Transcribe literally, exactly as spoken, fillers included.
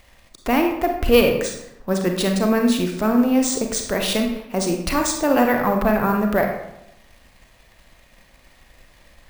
"Thank the pigs," was the gentleman's euphonious expression as he tossed the letter open on the brick.